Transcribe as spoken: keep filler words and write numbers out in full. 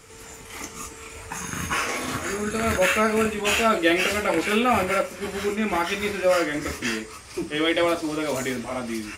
বক্তা বলছি বক্তা গ্যাংটক একটা হোটেল না আমরা কুকুর কুকুর নিয়ে মাকে নিয়ে যাওয়ার গ্যাংটক থেকে এই বাড়িটা আমরা শুভ থেকে ভাড়া দিয়ে দিই